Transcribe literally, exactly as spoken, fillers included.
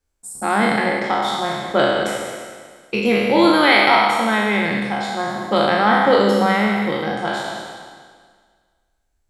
side and it touched my foot. It came all the way up to my room and touched my foot, and I thought it was my own foot that touched